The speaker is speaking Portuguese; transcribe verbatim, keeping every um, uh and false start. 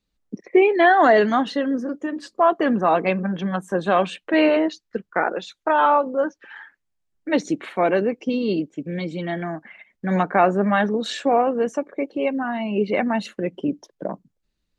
Sim, não, era nós sermos atentos de lá, termos alguém para nos massajar os pés, trocar as fraldas, mas tipo fora daqui, tipo, imagina num- numa casa mais luxuosa, só porque aqui é mais, é mais fraquito, pronto.